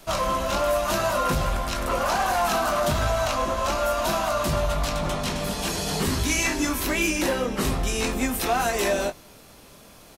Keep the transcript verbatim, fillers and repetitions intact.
Give you freedom, give you fire.